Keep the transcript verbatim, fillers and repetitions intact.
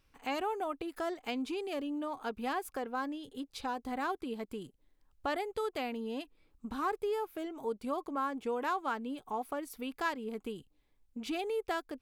aeronautical એન્જિનિયરિંગનો અભ્યાસ કરવાની ઈચ્છા ધરાવતી હતી, પરંતુ તેણીએ ભારતીય ફિલ્મ ઉદ્યોગમાં જોડાવવાની ઓફર સ્વીકારી હતી, જેની તક